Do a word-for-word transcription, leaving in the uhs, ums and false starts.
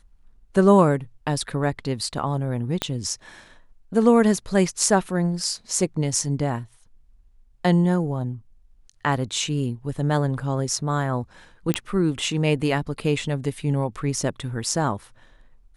The Lord, as correctives to honor and riches, the Lord has placed sufferings, sickness, and death. And no one, added she, with a melancholy smile, which proved she made the application of the funeral precept to herself,